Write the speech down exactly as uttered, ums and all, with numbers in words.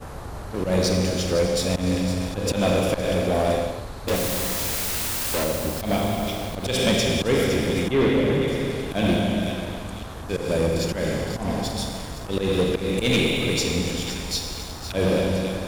raise interest rates, and it's another factor why yeah, will come up. I just mentioned briefly that a year ago, only survey of Australian economists believe there will be any increase in interest rates over